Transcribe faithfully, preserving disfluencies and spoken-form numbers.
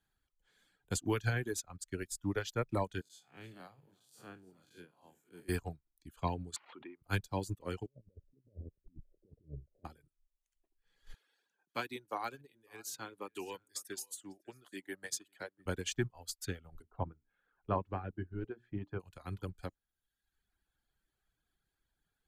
Das Urteil des Amtsgerichts Duderstadt lautet ein Jahr und zwei Monate auf Bewährung. Die Frau muss zudem tausend Euro zahlen. Bei den Wahlen in El Salvador ist es zu Unregelmäßigkeiten bei der Stimmauszählung gekommen. Laut Wahlbehörde fehlte unter anderem Papier